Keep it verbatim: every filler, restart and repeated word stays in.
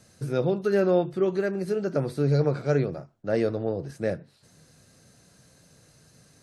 ですね、本当にあの、プログラミングするんだったらもう数百万かかるような内容のものをですね、